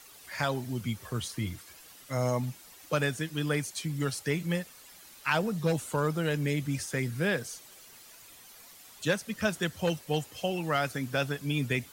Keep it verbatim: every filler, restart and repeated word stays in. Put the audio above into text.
how it would be perceived. Um, but as it relates to your statement, I would go further and maybe say this. Just because they're both, both polarizing doesn't mean they